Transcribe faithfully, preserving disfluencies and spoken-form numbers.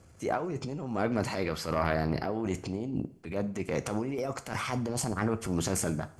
دي اول اتنين هم اجمد حاجه بصراحه، يعني اول اتنين بجد كده. طب قولي لي ايه اكتر حد مثلا عجبك في المسلسل ده؟